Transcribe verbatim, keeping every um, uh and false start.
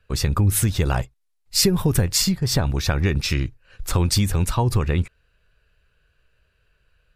有限公司以来，先后在七个项目上任职，从基层操作人员